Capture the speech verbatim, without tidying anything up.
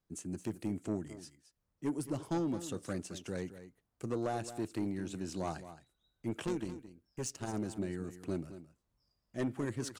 in the fifteen forties. It was the home of Sir Francis Drake for the last fifteen years of his life, including his time as mayor of Plymouth, and where his